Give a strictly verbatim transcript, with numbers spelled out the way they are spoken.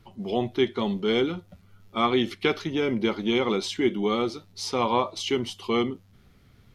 Bronte Campbell arrive quatrième derrière la Suédoise Sara Sjöström.